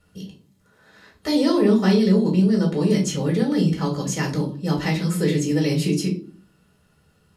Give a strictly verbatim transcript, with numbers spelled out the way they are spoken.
但也有人怀疑刘武斌为了博眼球扔了一条狗下肚，要拍成四十集的连续剧。